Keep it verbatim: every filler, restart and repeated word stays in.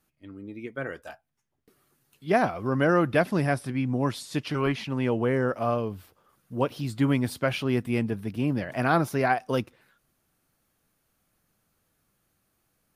and we need to get better at that. Yeah, Romero definitely has to be more situationally aware of what he's doing, especially at the end of the game there. And honestly, I like